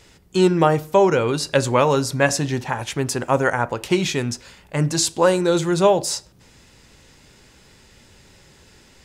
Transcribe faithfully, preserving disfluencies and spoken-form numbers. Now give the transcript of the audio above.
in my photos, as well as message attachments and other applications, and displaying those results.